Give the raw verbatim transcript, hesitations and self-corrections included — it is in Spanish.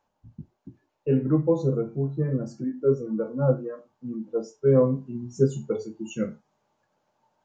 El grupo se refugia en las criptas de Invernalia mientras Theon inicia su persecución.